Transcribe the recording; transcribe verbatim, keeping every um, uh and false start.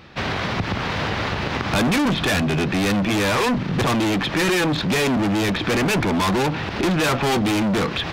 A new standard at the N P L, based on the experience gained with the experimental model, is therefore being built.